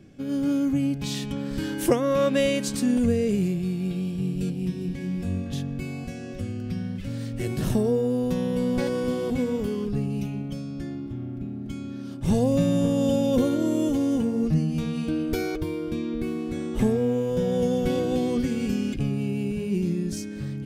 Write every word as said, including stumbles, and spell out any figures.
Reach from age to age, and holy, holy, holy is